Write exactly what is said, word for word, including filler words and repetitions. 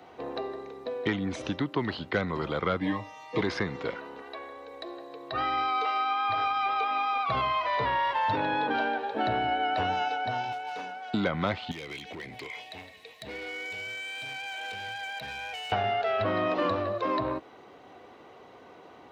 El Instituto Mexicano de la Radio presenta La magia del cuento.